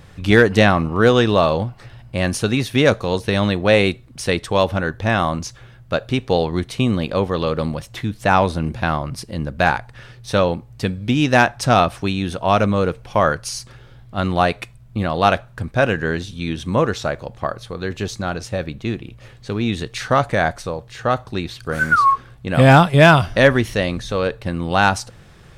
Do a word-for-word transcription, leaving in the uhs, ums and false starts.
gear it down really low. And so these vehicles, they only weigh, say, twelve hundred pounds, but people routinely overload them with two thousand pounds in the back. So to be that tough, we use automotive parts, unlike, you know, a lot of competitors use motorcycle parts where they're just not as heavy duty. So we use a truck axle, truck leaf springs, you know, yeah, yeah. everything so it can last